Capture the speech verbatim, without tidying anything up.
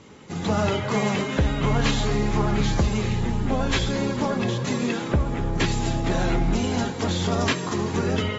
Больше его не жди, больше его не жди. Без тебя мир пошел кувырком.